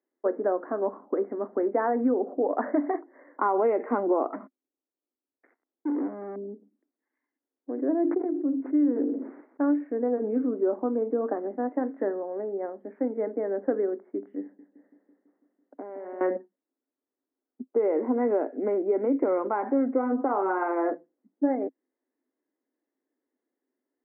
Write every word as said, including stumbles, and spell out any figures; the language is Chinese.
我记得我看过回什么回家的诱惑啊，我也看过。嗯，我觉得这部剧当时那个女主角后面就感觉她像整容了一样，就瞬间变得特别有气质。呃，对，她那个没也没整容吧，就是妆造啊。对。